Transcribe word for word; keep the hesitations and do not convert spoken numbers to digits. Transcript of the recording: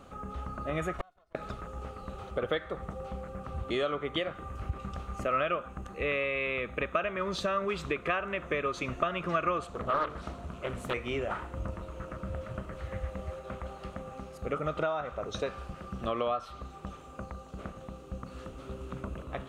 En ese caso, perfecto. Pida lo que quiera. Salonero, eh, prepáreme un sándwich de carne, pero sin pan y con arroz, por favor. Enseguida. Espero que no trabaje para usted. No lo hace.